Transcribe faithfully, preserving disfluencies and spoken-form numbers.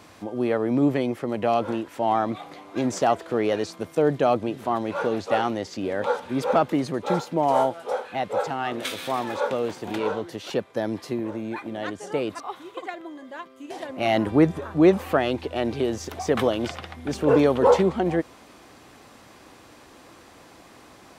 We are removing from a dog meat farm in South Korea. This is the third dog meat farm we closed down this year. These puppies were too small at the time that the farm was closed to be able to ship them to the United States. And with, with Frank and his siblings, this will be over two hundred